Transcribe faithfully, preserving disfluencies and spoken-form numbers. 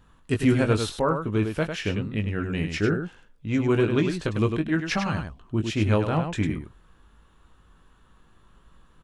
If you had a spark of affection in your nature, you would at least have looked at your child, which he held out to you.